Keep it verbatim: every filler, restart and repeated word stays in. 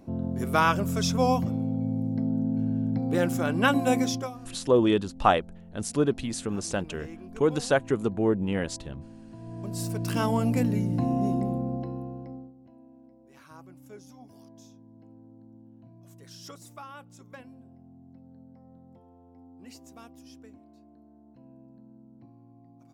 Wir waren verschworen, wären füreinander gestorben. Slowly at his pipe and slid a piece from the center toward the sector of the board nearest him. Uns Vertrauen geliehen. Wir haben versucht, auf der Schussfahrt zu wenden. Nichts war zu spät.